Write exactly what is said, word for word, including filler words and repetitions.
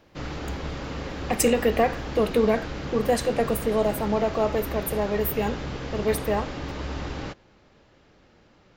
Atxiloketak, torturak, urte askotako zigorra Zamorako Apaiz kartzela berezian, erbestea...